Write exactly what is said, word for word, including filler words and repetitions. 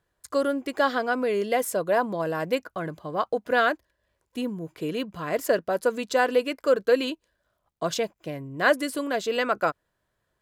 करून तिका हांगां मेळिल्ल्या सगळ्या मोलादीक अणभवां उपरांत ती मुखेली भायर सरपाचो विचार लेगीत करतली अशें केन्नाच दिसूंक नाशिल्लें म्हाका.